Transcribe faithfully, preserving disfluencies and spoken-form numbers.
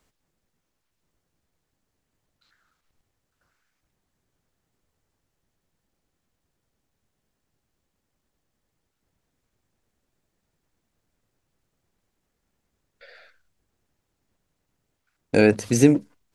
Evet, bizim